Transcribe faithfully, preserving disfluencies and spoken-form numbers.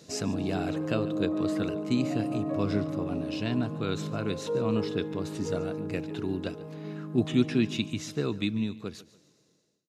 Samo Jarka, od koje je postala tiha i požrtvovana žena koja ostvaruje sve ono što je postizala Gertruda, uključujući i sve obimniju korespondenciju